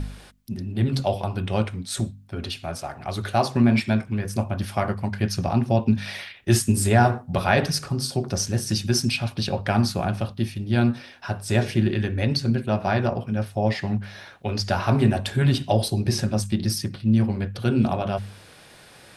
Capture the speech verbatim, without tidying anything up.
nimmt auch an Bedeutung zu, würde ich mal sagen. Also Classroom Management, um jetzt nochmal die Frage konkret zu beantworten, ist ein sehr breites Konstrukt. Das lässt sich wissenschaftlich auch gar nicht so einfach definieren, hat sehr viele Elemente mittlerweile auch in der Forschung. Und da haben wir natürlich auch so ein bisschen was wie Disziplinierung mit drin, aber da